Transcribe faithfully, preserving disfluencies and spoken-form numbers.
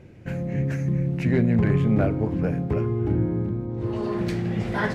주교님도 계신 날 복사했다.